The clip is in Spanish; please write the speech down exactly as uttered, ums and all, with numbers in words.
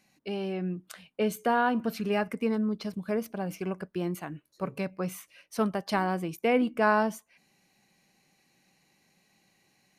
em, esta imposibilidad que tienen muchas mujeres para decir lo que piensan, Sí. porque, pues, son tachadas de histéricas